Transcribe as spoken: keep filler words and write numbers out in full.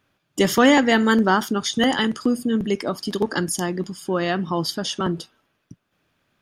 Der Feuerwehrmann warf noch schnell einen prüfenden Blick auf die Druckanzeige, bevor er im Haus verschwand.